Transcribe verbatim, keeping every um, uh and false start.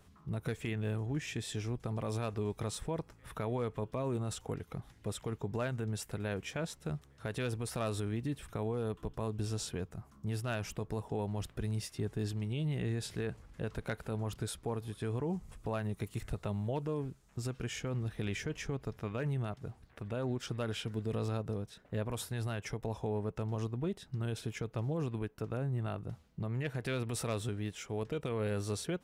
На кофейной гуще сижу там, разгадываю кроссворд, в кого я попал и насколько. Поскольку блайндами стреляю часто, хотелось бы сразу увидеть, в кого я попал без засвета. Не знаю, что плохого может принести это изменение, если это как-то может испортить игру в плане каких-то там модов запрещенных или еще чего-то, тогда не надо. Тогда я лучше дальше буду разгадывать. Я просто не знаю, что плохого в этом может быть, но если что-то может быть, тогда не надо. Но мне хотелось бы сразу увидеть, что вот этого я с засветом